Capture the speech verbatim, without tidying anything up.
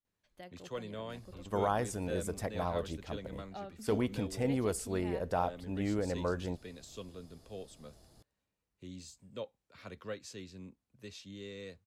He's twenty-nine. He's Verizon with, um, is a technology company, oh, so we continuously yeah. adopt um, new and emerging. He's been at Sunderland and Portsmouth. He's not had a great season this year.